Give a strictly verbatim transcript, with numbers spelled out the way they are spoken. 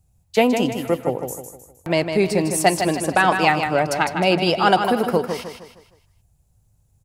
Jane Deeth reports. Vladimir Putin's sentiments about the Ankara attack may be unequivocal.